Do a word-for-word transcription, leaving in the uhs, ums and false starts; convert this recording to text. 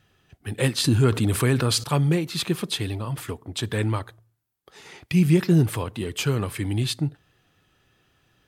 men altid hørt dine forældres dramatiske fortællinger om flugten til Danmark. Det er i virkeligheden for direktøren og feministen